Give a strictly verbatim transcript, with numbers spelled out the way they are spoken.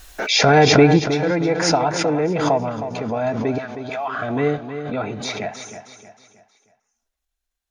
شاید بگید چرا یک ساعت رو نمیخوابم که باید بگم یا همه یا هیچ کس.